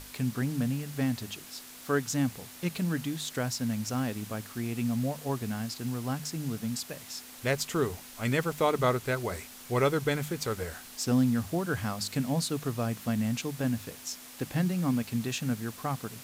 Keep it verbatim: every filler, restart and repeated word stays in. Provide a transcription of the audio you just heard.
can bring many advantages. For example, it can reduce stress and anxiety by creating a more organized and relaxing living space. That's true. I never thought about it that way. What other benefits are there? Selling your hoarder house can also provide financial benefits, depending on the condition of your property.